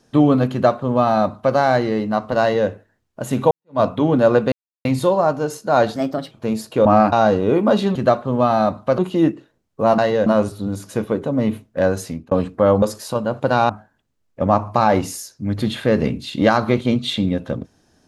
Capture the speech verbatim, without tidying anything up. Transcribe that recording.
Duna que dá para uma praia, e na praia, assim, como tem uma duna, ela é bem bem isolada da cidade, né? Então, tipo, tem isso que eu, ah, eu imagino que dá para uma, para que lá na praia, nas dunas que você foi também era assim. Então, tipo, é umas que só dá pra, é uma paz muito diferente. E a água é quentinha também.